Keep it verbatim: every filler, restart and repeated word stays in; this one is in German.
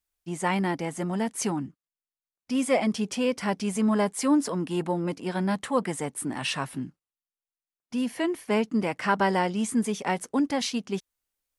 Designer der Simulation. Diese Entität hat die Simulationsumgebung mit ihren Naturgesetzen erschaffen. Die fünf Welten der Kabbala ließen sich als unterschiedliche